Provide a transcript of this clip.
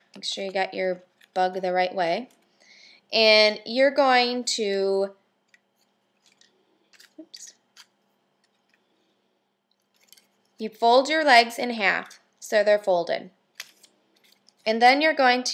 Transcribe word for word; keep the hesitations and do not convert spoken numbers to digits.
Make sure you got your bug the right way. And you're going to oops, you fold your legs in half so they're folded. And then you're going to